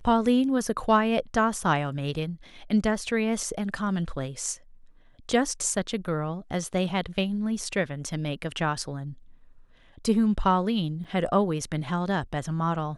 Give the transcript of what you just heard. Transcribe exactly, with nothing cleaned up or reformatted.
Pauline was a quiet, docile maiden, industrious and commonplace. Just such a girl as they had vainly striven to make of Jocelyn, to whom Pauline had always been held up as a model.